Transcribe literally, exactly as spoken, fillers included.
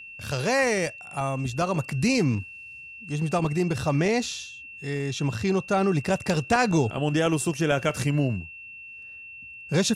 אחרי המשדר המקדים, יש משדר מקדים בחמש, שמכין אותנו לקראת קרטגו. המונדיאל הוא סוג של להקת חימום. רשת